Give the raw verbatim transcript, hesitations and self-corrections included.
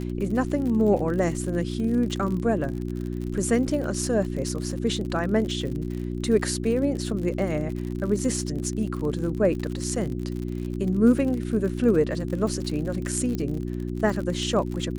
is nothing more or less than a huge umbrella, presenting a surface of sufficient dimension to experience from the air a resistance equal to the weight of descent, in moving through the fluid at a velocity not exceeding that of the shock which a